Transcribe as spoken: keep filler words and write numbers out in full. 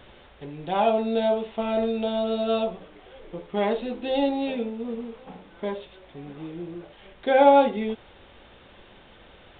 And I'll never find another lover more precious than you, precious than you, girl, you.